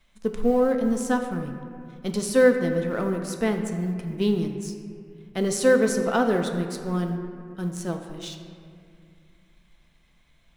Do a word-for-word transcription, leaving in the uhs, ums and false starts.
the poor and the suffering, and to serve them at her own expense and inconvenience, and a service of others makes one unselfish.